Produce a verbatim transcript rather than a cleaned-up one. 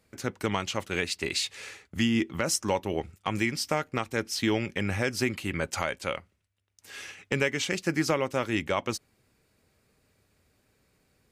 Tippgemeinschaft richtig, wie Westlotto am Dienstag nach der Ziehung in Helsinki mitteilte. In der Geschichte dieser Lotterie gab es